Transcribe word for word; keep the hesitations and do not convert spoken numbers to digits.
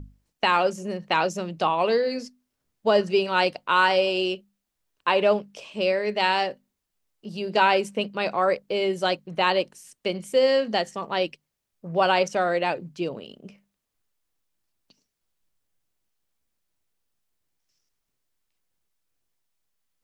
thousands and thousands of dollars was being like, I I don't care that you guys think my art is like that expensive. That's not like what I started out doing.